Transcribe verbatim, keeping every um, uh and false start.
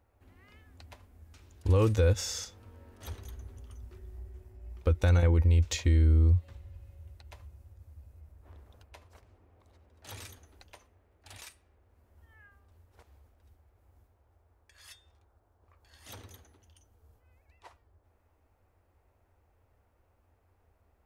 load this, but then I would need to